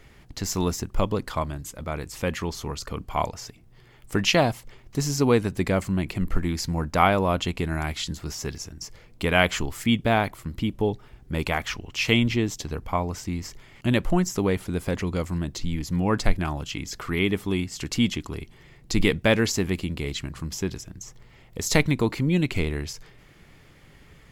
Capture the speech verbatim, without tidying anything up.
to solicit public comments about its federal source code policy. For Jeff, this is a way that the government can produce more dialogic interactions with citizens, get actual feedback from people, make actual changes to their policies, and it points the way for the federal government to use more technologies creatively, strategically, to get better civic engagement from citizens. As technical communicators,